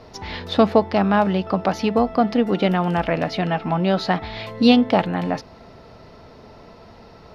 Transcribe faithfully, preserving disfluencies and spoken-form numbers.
Su enfoque amable y compasivo contribuyen a una relación armoniosa y encarnan las